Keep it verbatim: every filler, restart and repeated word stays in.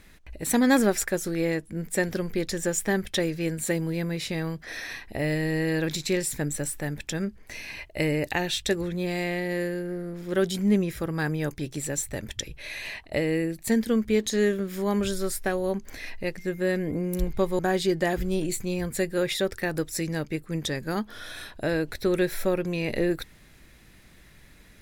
Sama nazwa wskazuje Centrum Pieczy Zastępczej, więc zajmujemy się rodzicielstwem zastępczym, a szczególnie rodzinnymi formami opieki zastępczej. Centrum Pieczy w Łomży zostało jak gdyby po bazie dawniej istniejącego ośrodka adopcyjno-opiekuńczego, który w formie